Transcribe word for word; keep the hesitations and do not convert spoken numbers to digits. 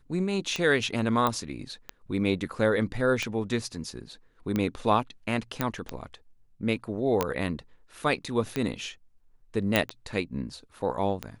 We may cherish animosities, we may declare imperishable distances, we may plot and counterplot, make war and fight to a finish. The net tightens for all that.